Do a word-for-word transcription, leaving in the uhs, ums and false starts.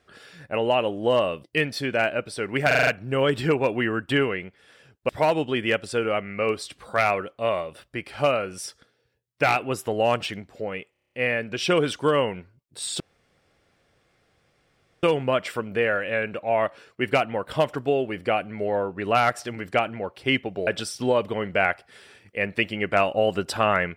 and a lot of love into that episode. We had no idea what we were doing, but probably the episode I'm most proud of, because that was the launching point, and the show has grown so, so much from there, and our we've gotten more comfortable, we've gotten more relaxed, and we've gotten more capable. I just love going back and thinking about all the time